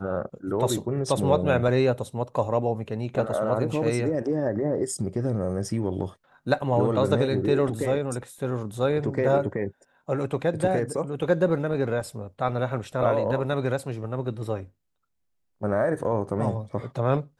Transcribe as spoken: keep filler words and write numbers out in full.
اللي هو تص... بيكون تصميمات اسمه. معماريه، تصميمات كهرباء وميكانيكا، انا انا تصميمات عارفها بس ليها انشائيه. ليها ليها اسم كده، انا ناسيه والله. لا، ما اللي هو هو انت قصدك المعماري الانتيريور ديزاين الاوتوكاد. والاكستيريور ديزاين اوتوكاد ده. اوتوكاد الاوتوكاد ده اوتوكاد صح. الاوتوكاد ده برنامج الرسم بتاعنا اللي احنا اه بنشتغل عليه، ده اه برنامج الرسم مش برنامج الديزاين. ما انا عارف اه تمام اه صح. تمام.